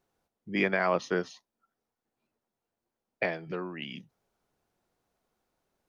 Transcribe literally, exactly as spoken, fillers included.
the analysis, and the read.